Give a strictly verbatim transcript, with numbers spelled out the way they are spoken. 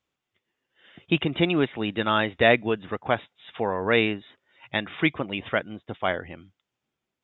He continuously denies Dagwood's requests for a raise and frequently threatens to fire him.